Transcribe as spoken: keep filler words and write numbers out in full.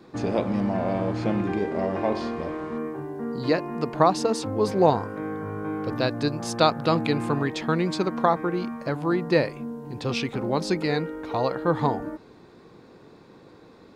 to help me and my uh, family get our house back. Yet the process was long, but that didn't stop Duncan from returning to the property every day until she could once again call it her home.